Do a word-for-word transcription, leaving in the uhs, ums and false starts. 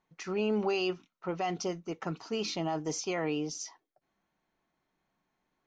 Dreamwave prevented the completion of the series.